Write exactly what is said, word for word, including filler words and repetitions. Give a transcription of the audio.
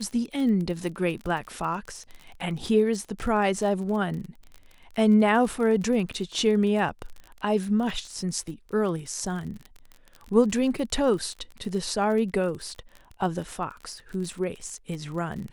the end of the great black fox, and here is the prize I've won. And now for a drink to cheer me up, I've mushed since the early sun. We'll drink a toast to the sorry ghost of the fox whose race is run.